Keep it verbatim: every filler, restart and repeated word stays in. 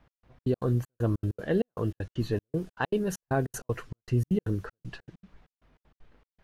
ob wir unsere manuelle Untertitelung eines Tages automatisieren könnten.